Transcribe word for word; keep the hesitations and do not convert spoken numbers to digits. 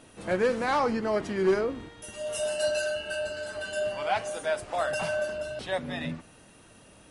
And then now you know what you do. Well, that's the best part. Chef Vinny.